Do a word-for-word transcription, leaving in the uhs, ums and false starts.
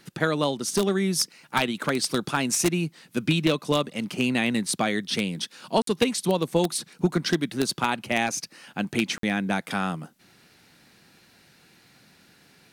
Parallel Distilleries, I D Chrysler Pine City, the B-Dale Club, and Canine Inspired Change. Also, thanks to all the folks who contribute to this podcast on patreon dot com.